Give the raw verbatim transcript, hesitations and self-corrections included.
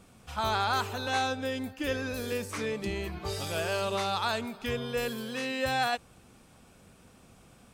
أحلى من كل سنين غير عن كل الليالي.